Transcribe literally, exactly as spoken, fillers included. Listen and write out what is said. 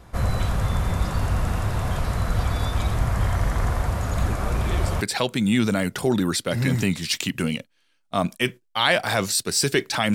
If it's helping you, then I totally respect mm-hmm. it and think you should keep doing it. Um, it I have specific times